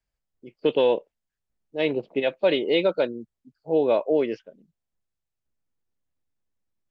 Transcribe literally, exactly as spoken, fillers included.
行くことないんですけど、やっぱり映画館に行く方が多いですかね。